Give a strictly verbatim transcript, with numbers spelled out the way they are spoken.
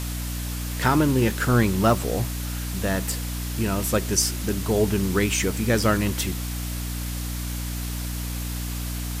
commonly occurring level that, you know, it's like this, the golden ratio. If you guys aren't into